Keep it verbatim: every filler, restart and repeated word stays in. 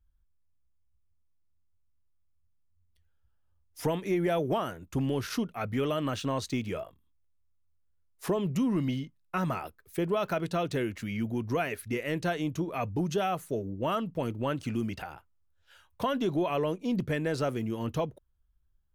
From Area one to Moshood Abiola National Stadium. From Durumi, Amak, Federal Capital Territory, you go drive, they enter into Abuja for one point one kilometer. Con they go along Independence Avenue on top